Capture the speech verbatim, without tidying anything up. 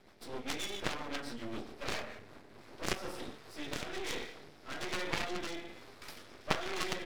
So many governments use that processing. See, అందుకే అందుకే what you did, what you did